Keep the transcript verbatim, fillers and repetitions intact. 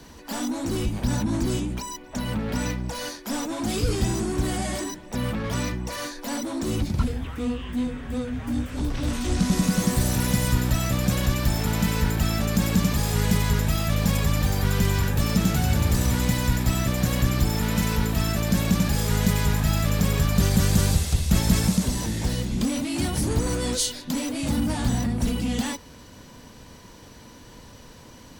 I'm only, I'm only, I'm only human. I'm only maybe I'm foolish, maybe I'm blind, thinking I